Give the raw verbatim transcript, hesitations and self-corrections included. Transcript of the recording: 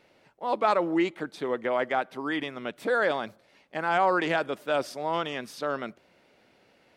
Well, about a week or two ago, I got to reading the material, and, and I already had the Thessalonian sermon.